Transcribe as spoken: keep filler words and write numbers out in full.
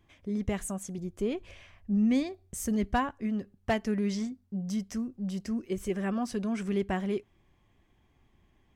l'hypersensibilité, mais ce n'est pas une pathologie du tout, du tout, et c'est vraiment ce dont je voulais parler.